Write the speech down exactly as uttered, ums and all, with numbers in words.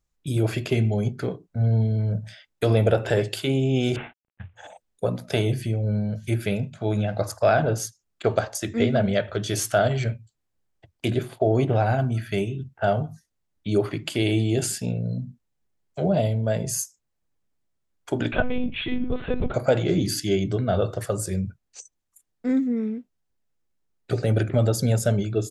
E eu fiquei muito. hum, eu lembro até que quando teve um evento em Águas Claras, que eu participei na minha Uhum. época de estágio, ele foi lá me ver e tal. E eu fiquei assim, ué, mas publicamente você nunca faria isso. E aí do nada tá fazendo. Uhum. Eu lembro que uma das minhas amigas